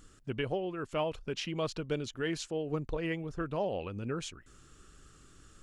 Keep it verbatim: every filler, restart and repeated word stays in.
The beholder felt that she must have been as graceful when playing with her doll in the nursery.